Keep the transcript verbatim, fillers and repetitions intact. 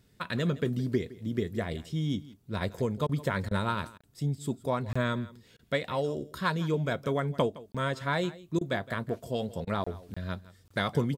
อันนี้มันเป็นดีเบตดีเบตใหญ่ที่หลายคนก็วิจารณ์คณะราษฎรซินสุกรฮามไปเอาค่านิยมแบบตะวันตกมาใช้รูปแบบการปกครองของเรานะครับแต่ว่าคนวิ